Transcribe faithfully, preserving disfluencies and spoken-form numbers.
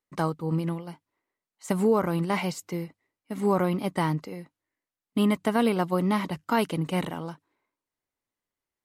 antautuu minulle. Se vuoroin lähestyy ja vuoroin etääntyy, niin että välillä voin nähdä kaiken kerralla.